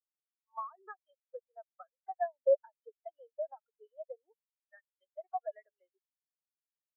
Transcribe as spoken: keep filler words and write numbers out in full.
మాల్లో తీసుకొచ్చిన పంటగా ఉండే ఆ చెత్త ఏంటో నాకు తెలియదని దాని దగ్గరకు వెళ్ళడం లేదు.